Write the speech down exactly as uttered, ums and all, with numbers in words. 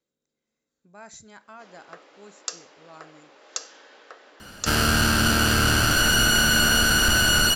башня ада от кости ланы